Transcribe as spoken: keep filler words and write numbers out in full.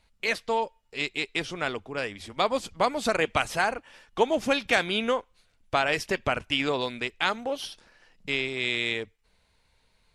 Esto eh, es una locura de división. Vamos, vamos a repasar cómo fue el camino para este partido donde ambos... Eh,